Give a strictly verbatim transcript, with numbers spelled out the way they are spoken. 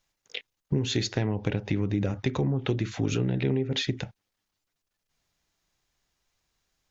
Un sistema operativo didattico molto diffuso nelle università.